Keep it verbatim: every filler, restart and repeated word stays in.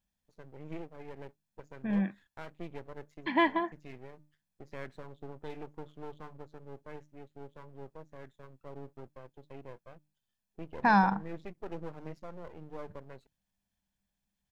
पसंद है ये भाई अलग पसंद है। हम्म। हाँ ठीक है, पर अच्छी अच्छी चीज है कि सैड सॉन्ग शुरू, कई लोग को स्लो सॉन्ग पसंद होता है, इसलिए स्लो सॉन्ग जो होता है सैड सॉन्ग का रूप होता है, तो सही रहता है। ठीक है, बट हाँ। म्यूजिक को देखो हमेशा ना एंजॉय करना चाहिए।